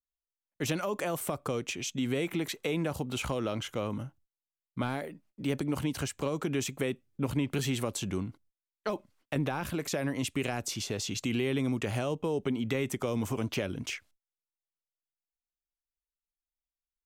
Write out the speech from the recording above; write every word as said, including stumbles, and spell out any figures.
Er zijn ook elf vakcoaches die wekelijks één dag op de school langskomen. Maar die heb ik nog niet gesproken, dus ik weet nog niet precies wat ze doen. Oh, en dagelijks zijn er inspiratiesessies die leerlingen moeten helpen op een idee te komen voor een challenge.